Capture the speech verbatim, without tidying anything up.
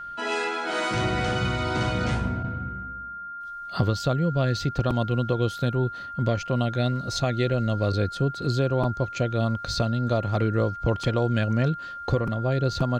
Ավսալյո բայեսի տրամադունը դոգոսներու բաշտոնական սագերը նվազեցուց զերո ամբողջական քսանհինգ հարյուրով փորձելով մեղմել կորոնավիրուս համար